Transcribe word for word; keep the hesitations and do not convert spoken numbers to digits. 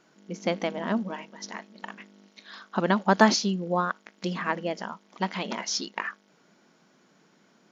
리셋되면 뭐라 이거 스타트입니다. 하면 와다시와 이 하리가 저 라칸야시가